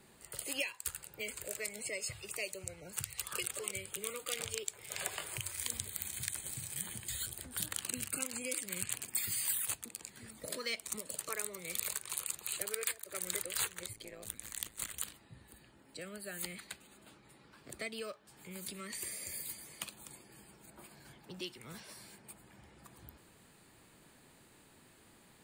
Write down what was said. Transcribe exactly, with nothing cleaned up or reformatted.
次はね、お金の試合行きたいと思います。結構ね、今の感じいい感じですね。ここでもうここからもうね、ダブルキャットとかも出てほしいんですけど、じゃあまずはね、当たりを抜きます。見ていきます。